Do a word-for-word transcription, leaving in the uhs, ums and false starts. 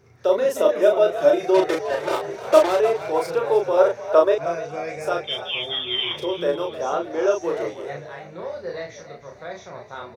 તમે સભ્યપદ ખરીદો તો તમારે કોષ્ટકો પર તમે તો તેનો ખ્યાલ મેળવવો જોઈએ.